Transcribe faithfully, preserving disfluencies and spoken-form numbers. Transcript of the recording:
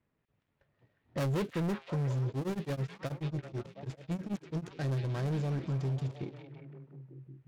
Er wirkte mit zum Symbol der Stabilität des Friedens und einer gemeinsamen Identität.